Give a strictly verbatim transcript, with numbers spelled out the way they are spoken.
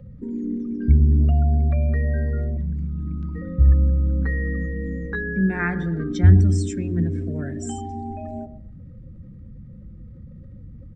Imagine a gentle stream in a forest.